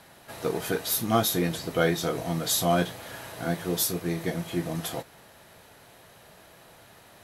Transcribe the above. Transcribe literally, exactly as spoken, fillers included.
that will fit nicely into the bezo on this side, and of course there'll be a game cube on top.